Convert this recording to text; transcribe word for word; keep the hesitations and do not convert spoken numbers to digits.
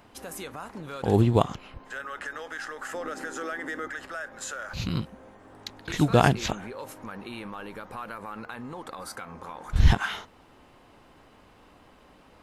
Dass ihr warten würdet. Obi-Wan. General Kenobi schlug vor, dass wir so lange wie möglich bleiben, Sir. Hm. Kluger Einfall. Eben, wie oft mein ehemaliger Padawan einen Notausgang braucht. Ja.